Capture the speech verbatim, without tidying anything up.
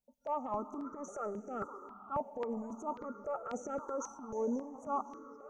तो हांव तुमकां सांगता, तो पयलींचो पत्तो आसा तो शिवोलींचो